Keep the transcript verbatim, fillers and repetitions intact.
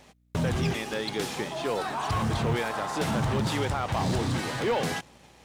在今年的一个选秀的球员来讲，是很多机会他要把握住。哎呦，